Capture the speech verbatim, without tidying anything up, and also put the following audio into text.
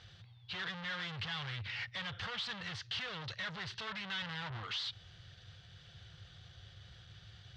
here in Marion County, and a person is killed every thirty-nine hours.